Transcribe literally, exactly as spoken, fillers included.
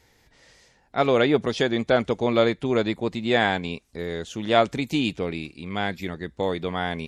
Allora, io procedo intanto con la lettura dei quotidiani eh, sugli altri titoli, immagino che poi domani